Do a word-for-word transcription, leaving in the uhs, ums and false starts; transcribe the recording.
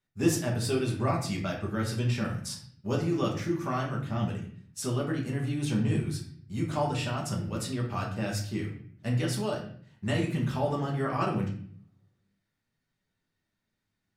This episode is brought to you by Progressive Insurance. Whether you love true crime or comedy, celebrity interviews or news, you call the shots on what's in your podcast queue. And guess what? Now you can call them on your auto insurance.